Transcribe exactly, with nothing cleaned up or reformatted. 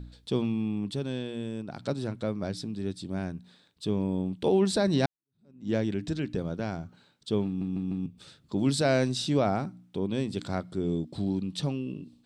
좀 저는 아까도 잠깐 말씀드렸지만 좀 또 울산 이야, 이야기를 들을 때마다 좀 그 울산시와 또는 이제 각 그 군청